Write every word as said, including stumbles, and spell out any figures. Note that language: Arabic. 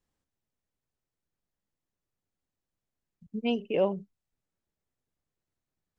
ميكي اه.